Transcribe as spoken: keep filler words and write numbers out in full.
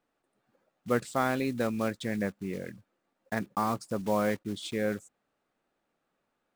But finally the merchant appeared, and asked the boy to share